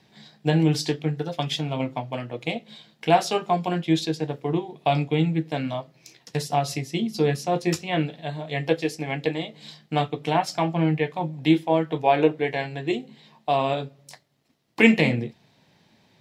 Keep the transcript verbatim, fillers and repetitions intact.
Then we'll step into the function level component. Okay, class level component use cheseటప్పుడు I'm going with an uh, S R C C. So S R C C and uh, enter చేసిన వెంటనే నాకు class component యొక్క default boiler plate అనేది print అయింది.